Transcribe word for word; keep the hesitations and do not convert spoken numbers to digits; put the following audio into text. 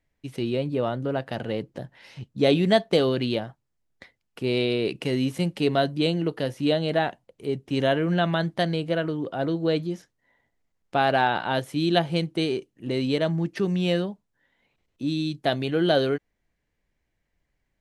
y se iban llevando la carreta. Y hay una teoría que, que dicen que más bien lo que hacían era eh, tirar una manta negra a los, a los bueyes para así la gente le diera mucho miedo y también los ladrones